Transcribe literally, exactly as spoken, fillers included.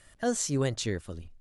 healthy and cheerfully.